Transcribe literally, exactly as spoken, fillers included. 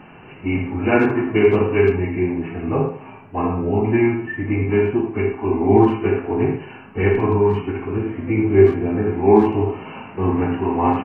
ఈ ఫుల్లారిటీ paper plate making machine లో మనం ఓన్లీ సిట్టింగ్ ప్లేట్స్ పెట్టుకుని రోల్స్ పెట్టుకుని పేపర్ రోల్స్ పెట్టుకుని సిట్టింగ్ ప్లేట్స్ కానీ రోల్స్ పెట్టుకుని